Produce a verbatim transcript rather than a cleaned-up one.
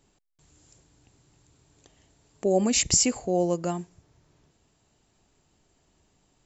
помощь психолога